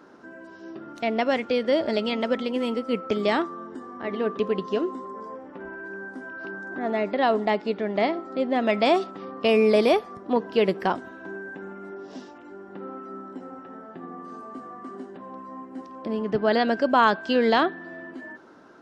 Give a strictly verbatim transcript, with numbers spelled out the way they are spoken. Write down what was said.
എണ്ണ പുരട്ടിയത് അല്ലെങ്കിൽ എണ്ണ പുരട്ടില്ലെങ്കിൽ നിങ്ങൾക്ക് കിട്ടില്ല, അടിയിൽ ഒട്ടി പിടിക്കും. നന്നായിട്ട് റൗണ്ട് ആക്കിയിട്ടുണ്ട്. ഇത് നമ്മുടെ എള്ളിൽ മുക്കിയെടുക്കാം. ഇതുപോലെ നമുക്ക് ബാക്കിയുള്ള